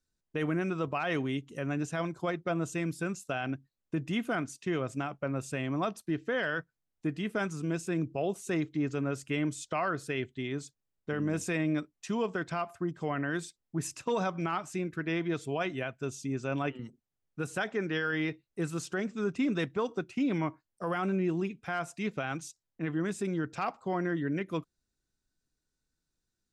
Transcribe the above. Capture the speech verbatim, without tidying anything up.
They went into the bye week and they just haven't quite been the same since then. The defense, too, has not been the same. And let's be fair, the defense is missing both safeties in this game, star safeties. They're mm-hmm. missing two of their top three corners. We still have not seen Tre'Davious White yet this season. Like, mm-hmm. the secondary is the strength of the team. They built the team around an elite pass defense. And if you're missing your top corner, your nickel